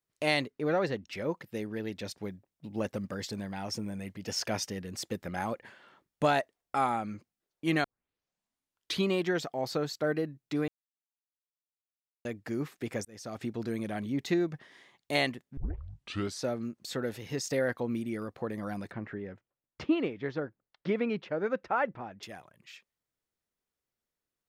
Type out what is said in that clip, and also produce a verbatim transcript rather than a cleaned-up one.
And it was always a joke. They really just would let them burst in their mouths and then they'd be disgusted and spit them out. But, um, you know, teenagers also started doing a goof because they saw people doing it on YouTube, and some sort of hysterical media reporting around the country of teenagers are giving each other the Tide Pod challenge.